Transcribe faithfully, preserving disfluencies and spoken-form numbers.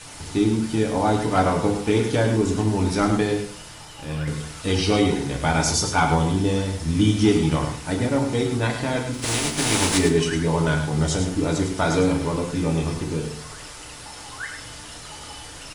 این بود که آقای تو قرارداد قید کردی بازیکن ملزم به اجرای اونه بر اساس قوانین لیگ ایران. اگر هم قید نکردی که نمیتونی رو بیای بهش بگی آقا نکن. مثلا تو از این فضای امکانات ایرانی ها که به